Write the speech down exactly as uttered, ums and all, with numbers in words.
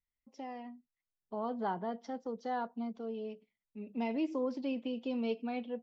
अच्छा है। बहुत ज्यादा अच्छा सोचा है आपने तो ये। म- मैं भी सोच रही थी कि मेक माई ट्रिप